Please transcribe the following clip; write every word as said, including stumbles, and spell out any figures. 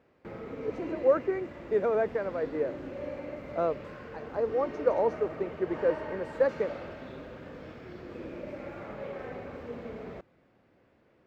Is it working? You know, that kind of idea. Um, I, I want you to also think here, because in a second,